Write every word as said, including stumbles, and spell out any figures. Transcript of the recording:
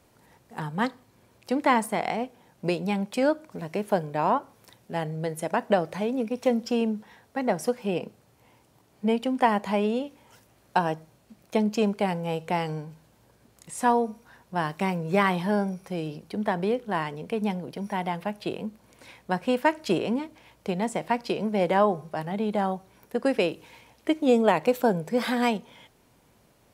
à, mắt. Chúng ta sẽ bị nhăn trước là cái phần đó, là mình sẽ bắt đầu thấy những cái chân chim bắt đầu xuất hiện. Nếu chúng ta thấy uh, chân chim càng ngày càng sâu và càng dài hơn thì chúng ta biết là những cái nhăn của chúng ta đang phát triển. Và khi phát triển á, thì nó sẽ phát triển về đâu và nó đi đâu? Thưa quý vị, tất nhiên là cái phần thứ hai